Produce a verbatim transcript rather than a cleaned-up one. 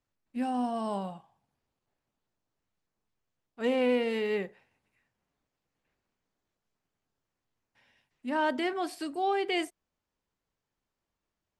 いやー、ええ、いやー、でもすごいです。